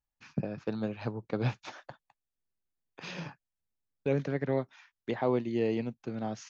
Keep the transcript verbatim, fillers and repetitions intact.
في فيلم الإرهاب والكباب. لو أنت فاكر، هو بيحاول ي- ينط من على